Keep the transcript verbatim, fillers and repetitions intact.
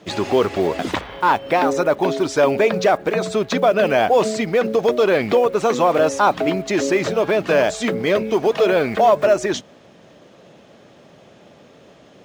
do corpo. A Casa da Construção vende a preço de banana. O Cimento Votoran. Todas as obras a vinte e seis reais e noventa centavos. Cimento Votoran. Obras